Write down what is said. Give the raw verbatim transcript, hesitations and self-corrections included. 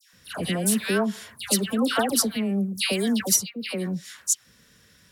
at den anden fører. Men vi kan ikke gøre det på sådan en bane, altså skibane.